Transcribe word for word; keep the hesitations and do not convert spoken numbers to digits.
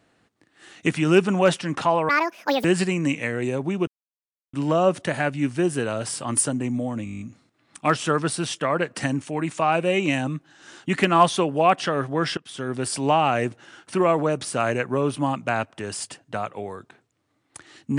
If you live in Western Colorado or you're visiting the area, we would love to have you visit us on Sunday morning. Our services start at ten forty-five a.m. You can also watch our worship service live through our website at rosemont baptist dot org.